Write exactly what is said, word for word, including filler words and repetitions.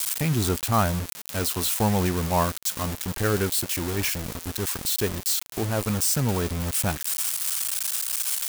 changes of time, as was formerly remarked on the comparative situation of the different states, will have an assimilating effect.